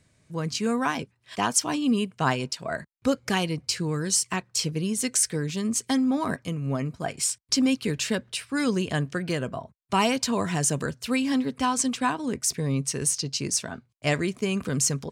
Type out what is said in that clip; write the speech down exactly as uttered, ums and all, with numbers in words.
once you arrive. That's why you need Viator. Book guided tours, activities, excursions, and more in one place to make your trip truly unforgettable. Viator has over three hundred thousand travel experiences to choose from. Everything from simple